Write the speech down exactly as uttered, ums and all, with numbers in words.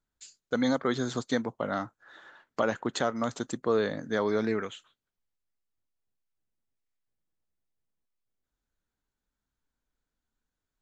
También aprovechas esos tiempos para, para escuchar, ¿no? Este tipo de, de audiolibros.